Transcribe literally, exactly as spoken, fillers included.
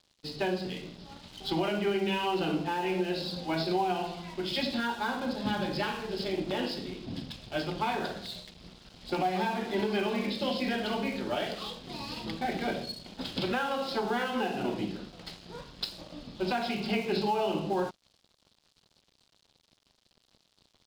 this density. So what I'm doing now is I'm adding this Wesson oil, which just ha happens to have exactly the same density as the Pyrex. So if I have it in the middle, you can still see that middle beaker, right? Okay, good. But now let's surround that middle beaker. Let's actually take this oil and pour it